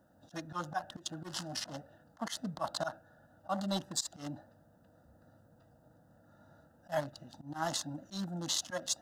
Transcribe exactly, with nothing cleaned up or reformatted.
so it goes back to its original shape. Push the butter underneath the skin. There it is, nice and evenly stretched